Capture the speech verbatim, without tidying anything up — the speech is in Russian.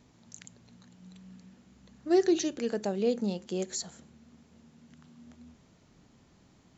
выключи приготовление кексов